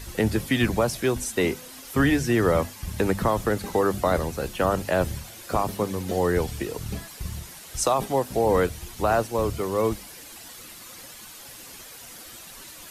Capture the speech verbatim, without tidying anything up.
and defeated Westfield State three to zero in the conference quarterfinals at John F. Coughlin Memorial Field. Sophomore forward Laszlo Dorogi